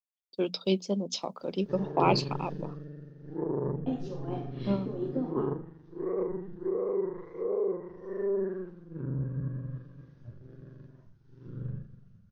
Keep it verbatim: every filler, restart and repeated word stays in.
就是推荐的巧克力跟花茶吗？哎，有哎，嗯。有一个哈